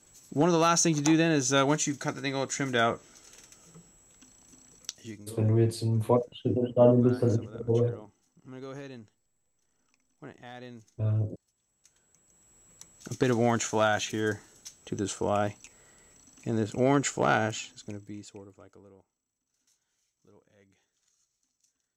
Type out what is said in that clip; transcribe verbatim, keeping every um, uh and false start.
One of the last things to do then is uh, once you've cut the thing all trimmed out, you can go. Wenn du jetzt im Fortschrittstadium bist, dann I'm gonna go ahead and I'm gonna add in uh, a bit of orange flash here to this fly, and this orange flash is going to be sort of like a little little egg